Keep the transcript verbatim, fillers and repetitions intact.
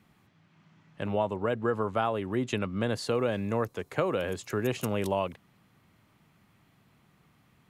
And while the Red River Valley region of Minnesota and North Dakota has traditionally logged